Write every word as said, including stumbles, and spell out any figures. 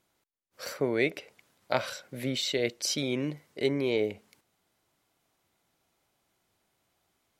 Chuig ach bhí sé tinn inné.